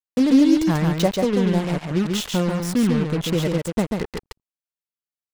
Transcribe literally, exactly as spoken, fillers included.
In the meantime, Jacquelina had reached home sooner than she had expected.